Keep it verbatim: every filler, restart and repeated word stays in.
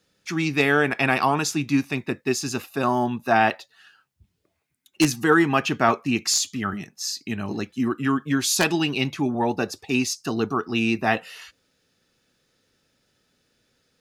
there. And, and I honestly do think that this is a film that is very much about the experience. You know, like you're, you're, you're settling into a world that's paced deliberately, that